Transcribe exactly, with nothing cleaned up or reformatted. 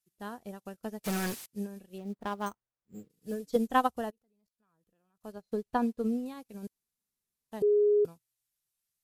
vita era qualcosa che non, non rientrava, non c'entrava con la vita di nessun altro, era una cosa soltanto mia che non c'era nessuno.